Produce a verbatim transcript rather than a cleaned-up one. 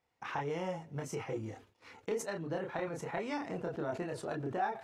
حياة مسيحية. اسأل مدرب حياة مسيحية، انت بتبعت لنا السؤال بتاعك